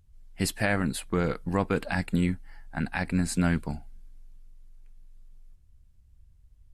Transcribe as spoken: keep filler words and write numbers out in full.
His parents were Robert Agnew and Agnes Noble.